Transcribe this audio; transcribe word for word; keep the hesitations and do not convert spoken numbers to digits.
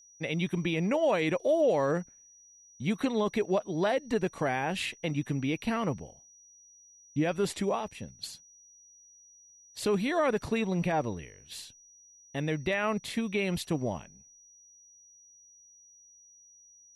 and you can be annoyed, or you can look at what led to the crash and you can be accountable. You have those two options. So here are the Cleveland Cavaliers, and they're down two games to one.